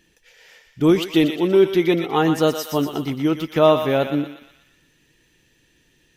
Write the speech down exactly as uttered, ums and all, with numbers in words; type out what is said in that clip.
Durch den unnötigen Einsatz von Antibiotika werden